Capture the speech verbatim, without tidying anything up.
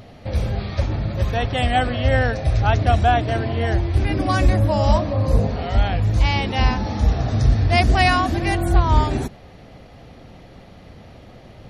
If they came every year, I'd come back every year. It's been wonderful. All right. And uh, they play all the good songs.